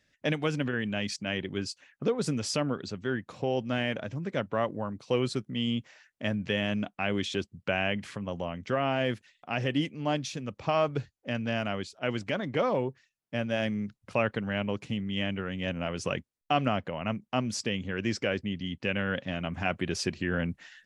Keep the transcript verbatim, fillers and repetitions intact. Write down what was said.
And it wasn't a very nice night. It was, although it was in the summer, it was a very cold night. I don't think I brought warm clothes with me. And then I was just bagged from the long drive. I had eaten lunch in the pub, and then I was, I was going to go. And then Clark and Randall came meandering in, and I was like, I'm not going. I'm I'm staying here. These guys need to eat dinner, and I'm happy to sit here and